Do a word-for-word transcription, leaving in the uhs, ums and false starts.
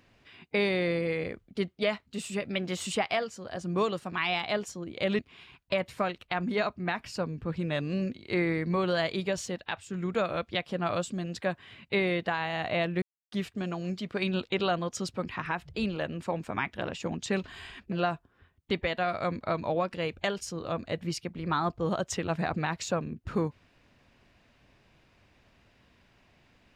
Øh, det, ja, det synes jeg, men det synes jeg altid, altså målet for mig er altid i alle, at folk er mere opmærksomme på hinanden. Øh, målet er ikke at sætte absolutter op. Jeg kender også mennesker, øh, der er, er lykkelige gift med nogen, de på en, et eller andet tidspunkt har haft en eller anden form for magtrelation til, eller debatter om, om overgreb, altid om, at vi skal blive meget bedre til at være opmærksomme på